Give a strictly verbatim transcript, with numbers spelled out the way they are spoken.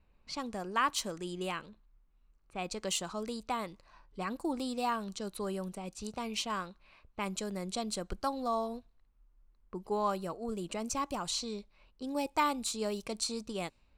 上的拉扯力量。在这个时候立蛋，两股力量就作用在鸡蛋上，蛋就能站着不动咯。不过有物理专家表示，因为蛋只有一个支点，